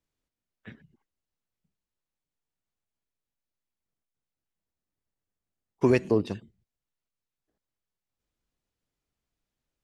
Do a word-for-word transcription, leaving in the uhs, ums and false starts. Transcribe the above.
Kuvvetli olacağım.